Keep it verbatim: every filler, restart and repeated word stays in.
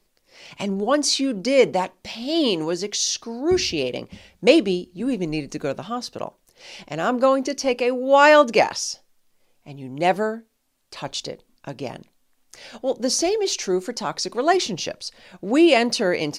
And once you did, that pain was excruciating. Maybe you even needed to go to the hospital. And I'm going to take a wild guess. And you never touched it again. Well, the same is true for toxic relationships. We enter into